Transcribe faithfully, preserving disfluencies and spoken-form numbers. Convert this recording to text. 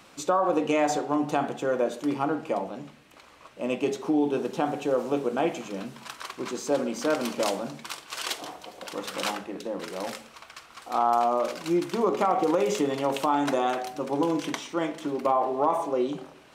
Start with a gas at room temperature, that's three hundred Kelvin, and it gets cooled to the temperature of liquid nitrogen, which is seventy-seven Kelvin. Of course, if I don't get it, there we go. Uh, you do a calculation and you'll find that the balloon should shrink to about roughly